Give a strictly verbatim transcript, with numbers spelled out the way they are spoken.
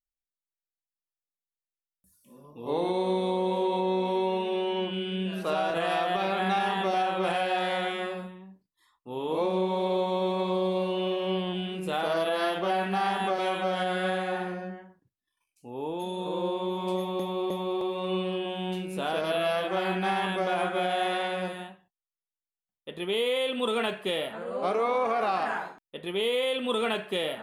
ओम सरवण भव ओम सरवण भव ओम सरवण भव வெற்றிவேல் முருகனுக்கு அரோகரா வெற்றிவேல் முருகனுக்கு